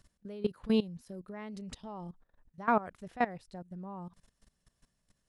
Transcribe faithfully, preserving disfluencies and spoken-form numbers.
Lady Queen, so grand and tall, thou art the fairest of them all.